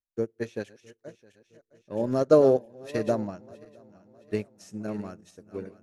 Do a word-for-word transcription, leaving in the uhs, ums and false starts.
dört beş yaş küçükler. Onlarda o şeyden vardı, renklisinden vardı işte böyle